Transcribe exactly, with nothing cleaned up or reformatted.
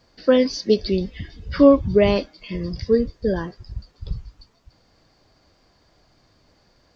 Difference between purebred and free blood.